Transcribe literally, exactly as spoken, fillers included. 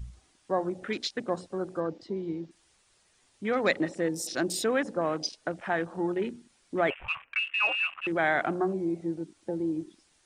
while we preach the gospel of God to you. You're witnesses, and so is God, of how holy, right we were among you who believed.